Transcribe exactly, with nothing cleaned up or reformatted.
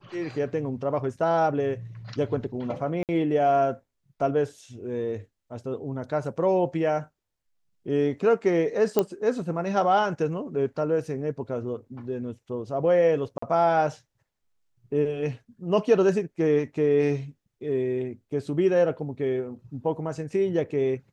que ya tenga un trabajo estable, ya cuente con una familia, tal vez eh, hasta una casa propia. Eh, creo que eso, eso se manejaba antes, ¿no? De, tal vez en épocas de nuestros abuelos, papás. Eh, no quiero decir que, que, eh, que su vida era como que un poco más sencilla, que,